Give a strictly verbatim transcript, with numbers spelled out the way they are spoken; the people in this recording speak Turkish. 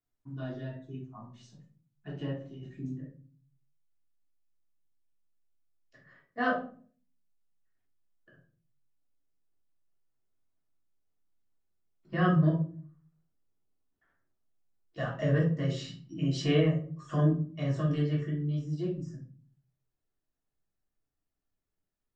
Bunda acayip keyif almıştım. Acayip keyifliydi. Ya ya no ya evet de ş- e, şeye son en son gelecek filmini izleyecek misin?